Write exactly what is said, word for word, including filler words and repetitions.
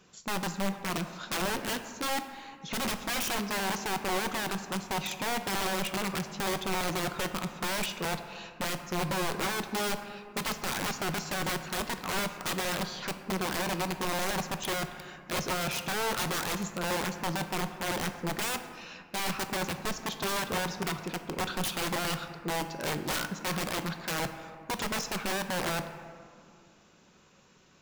ist nur Besuch bei der Frauenärztin. Ich hatte davor schon so ein bisschen vermutet, dass was nicht stimmt, weil man schon noch als Teenager seinen Körper erforscht und merkt so, irgendwie wird das da alles ein bisschen sehr zeitig auf, aber ich habe mir den Eindruck, ja, das wird schon alles überstehen, aber als es dann den ersten Besuch bei der Frauenärztin gab, äh, hat man das auch festgestellt und es wurde auch direkt ein Ultraschall gemacht und äh, ja, es war halt einfach kein Uterus vorhanden und